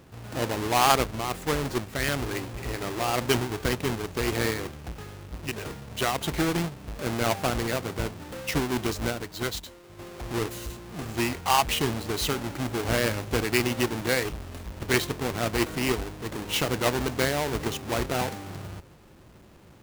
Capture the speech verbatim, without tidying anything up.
of a lot of my friends and family, and a lot of them who were thinking that they had, you know, job security, and now finding out that that truly does not exist with the options that certain people have, that at any given day, based upon how they feel, they can shut a government down or just wipe out